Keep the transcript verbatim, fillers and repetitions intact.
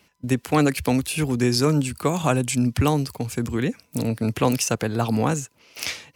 des points d'acupuncture ou des zones du corps à l'aide d'une plante qu'on fait brûler, donc une plante qui s'appelle l'armoise.